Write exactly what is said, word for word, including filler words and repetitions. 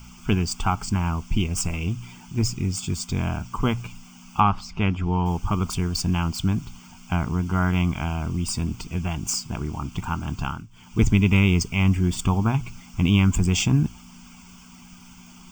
for this Talks Now P S A. This is just a quick off-schedule public service announcement uh, regarding uh, recent events that we wanted to comment on. With me today is Andrew Stolbeck, an E M physician